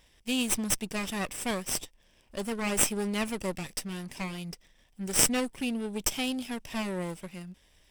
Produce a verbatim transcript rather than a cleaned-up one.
These must be got out first, otherwise he will never go back to mankind, and the Snow Queen will retain her power over him.